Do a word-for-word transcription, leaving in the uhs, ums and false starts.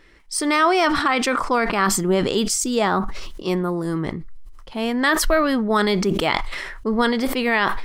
So now we have hydrochloric acid. We have H C l in the lumen. Okay, and that's where we wanted to get. We wanted to figure out